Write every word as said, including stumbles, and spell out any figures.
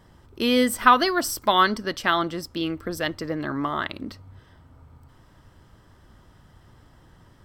is how they respond to the challenges being presented in their mind.